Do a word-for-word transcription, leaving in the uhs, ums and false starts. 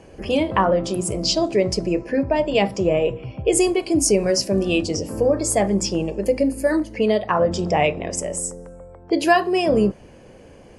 Peanut allergies in children to be approved by the F D A is aimed at consumers from the ages of four to seventeen with a confirmed peanut allergy diagnosis. The drug may alleviate